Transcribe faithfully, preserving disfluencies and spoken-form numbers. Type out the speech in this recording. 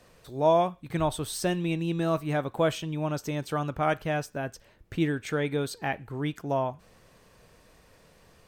law. You can also send me an email if you have a question you want us to answer on the podcast. That's Peter Tragos at Greek Law.